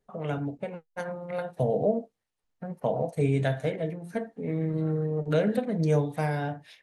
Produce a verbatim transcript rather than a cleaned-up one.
Còn là một cái lăng lăng cổ. Lăng cổ thì Đạt thấy là du khách ừm, đến rất là nhiều và